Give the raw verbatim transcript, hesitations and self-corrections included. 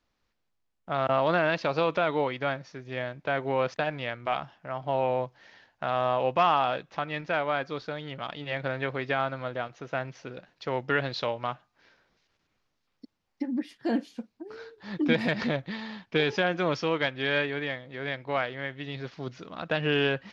呃，我奶奶小时候带过我一段时间，带过三年吧。然后，呃，我爸常年在外做生意嘛，一年可能就回家那么两次三次，就不是很熟嘛。这不是很熟。对，对，虽然这么说，感觉有点有点怪，因为毕竟是父子嘛。但是